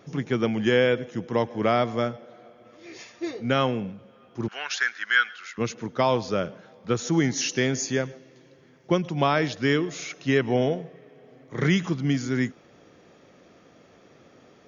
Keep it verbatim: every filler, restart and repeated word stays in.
súplica da mulher que o procurava, não por bons sentimentos, mas por causa da sua insistência, quanto mais Deus, que é bom, rico de misericórdia,